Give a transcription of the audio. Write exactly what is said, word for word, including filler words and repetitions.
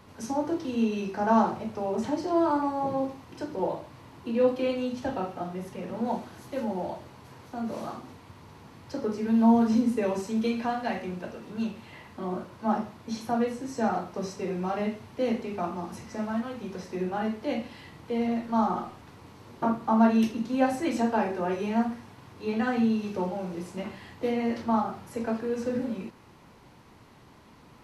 その時から、えっと、最初はあのちょっと医療系に行きたかったんですけれども、でもなんだろうな、ちょっと自分の人生を真剣に考えてみた時に、あの、まあ、被差別者として生まれてっていうか、まあ、セクシャルマイノリティとして生まれて、で、まあ、あ, あまり生きやすい社会とは言えなく言えないと思うんですね。で、まあ、せっかくそういうふうに